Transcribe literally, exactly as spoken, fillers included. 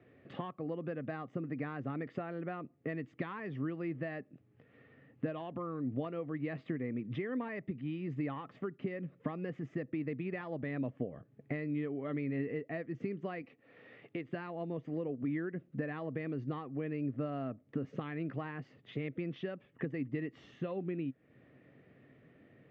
talk a little bit about some of the guys I'm excited about, and it's guys really that that Auburn won over yesterday. I mean, Jeremiah Pegues, the Oxford kid from Mississippi, they beat Alabama for. And, you know, I mean, it, it, it seems like it's now almost a little weird that Alabama's not winning the, the signing class championship because they did it so many